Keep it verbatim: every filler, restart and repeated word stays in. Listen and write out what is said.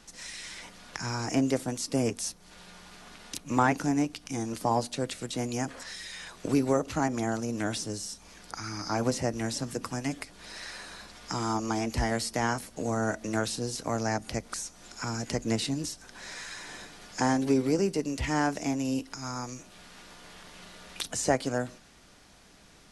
uh, in different states. My clinic in Falls Church, Virginia, we were primarily nurses. Uh, I was head nurse of the clinic. Uh, my entire staff were nurses or lab techs, uh, technicians. And we really didn't have any um, secular